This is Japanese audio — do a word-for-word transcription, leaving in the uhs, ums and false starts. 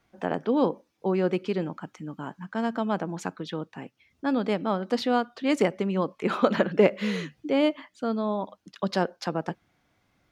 ったらどう応用できるのかっていうのがなかなかまだ模索状態なので、まあ、私はとりあえずやってみようっていう方なので、うん、でそのお茶、茶畑